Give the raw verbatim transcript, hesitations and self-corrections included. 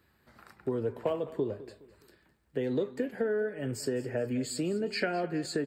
were the Qualipulette. They looked at her and said, "Have you seen the child who said